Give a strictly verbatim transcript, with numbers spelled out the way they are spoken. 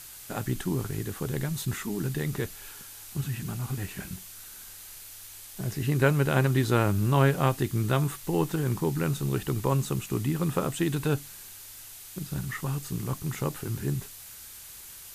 Abiturrede vor der ganzen Schule denke, muss ich immer noch lächeln. Als ich ihn dann mit einem dieser neuartigen Dampfboote in Koblenz in Richtung Bonn zum Studieren verabschiedete, mit seinem schwarzen Lockenschopf im Wind,